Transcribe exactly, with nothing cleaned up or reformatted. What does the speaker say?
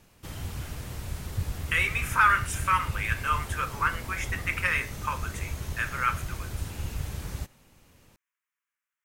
Amy Farrant's family are known to have languished in decay and poverty ever afterwards.